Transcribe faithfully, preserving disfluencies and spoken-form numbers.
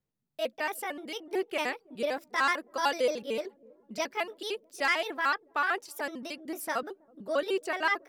एकटा संदिग्धकेँ गिरफ्तार कऽ लेल गेल, जखन कि चारि वा पाँच संदिग्ध सभ गोली चला